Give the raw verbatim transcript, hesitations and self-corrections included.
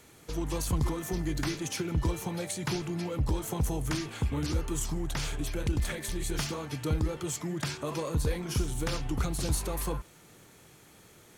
Wurde was von Golf umgedreht, ich chill im Golf von Mexiko, du nur im Golf von V W. Mein Rap ist gut, ich battle textlich sehr stark. Dein Rap ist gut, aber als englisches Verb, du kannst dein Stuff ab